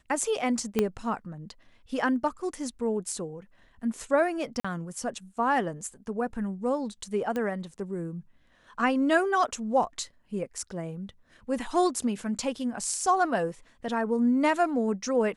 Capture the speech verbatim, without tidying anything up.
As he entered the apartment, he unbuckled his broadsword, and throwing it down with such violence that the weapon rolled to the other end of the room, "I know not what," he exclaimed, "withholds me from taking a solemn oath that I will never more draw it